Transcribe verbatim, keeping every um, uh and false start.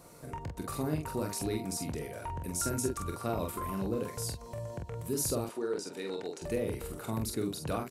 The client collects latency data and sends it to the cloud for analytics. This software is available today for CommScope's Doc